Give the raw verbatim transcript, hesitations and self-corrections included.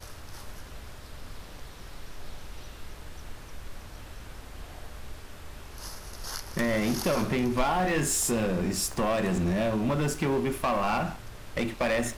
É, então, tem várias uh, histórias, né? Uma das que eu ouvi falar é que parece